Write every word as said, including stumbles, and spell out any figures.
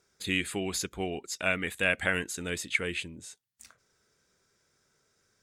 to for support um, if they're parents in those situations?